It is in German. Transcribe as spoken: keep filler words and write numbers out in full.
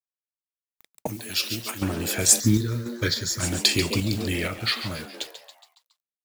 Und er schrieb ein Manifest nieder, welches seine Theorie näher beschreibt.